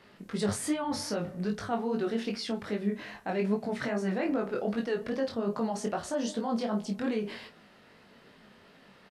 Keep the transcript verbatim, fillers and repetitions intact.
plusieurs séances de travaux, de réflexion prévues avec vos confrères évêques. On peut peut-être commencer par ça, justement, dire un petit peu les...